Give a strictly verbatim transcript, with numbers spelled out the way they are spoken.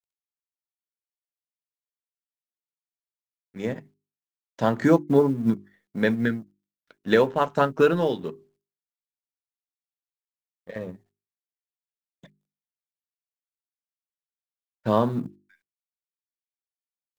Niye? Tankı yok mu? M mem mem Leopard tankları ne oldu? Eee Tamam.